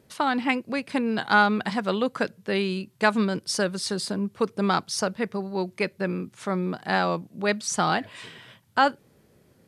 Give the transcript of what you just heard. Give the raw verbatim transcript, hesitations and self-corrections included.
Fine, Hank. We can um, have a look at the government services and put them up so people will get them from our website. Uh,